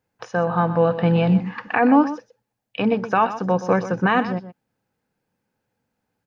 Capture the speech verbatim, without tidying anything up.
so humble opinion, our most inexhaustible source of magic.